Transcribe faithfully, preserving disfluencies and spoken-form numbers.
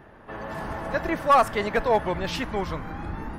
У меня три фласки, я не готов был, мне щит нужен.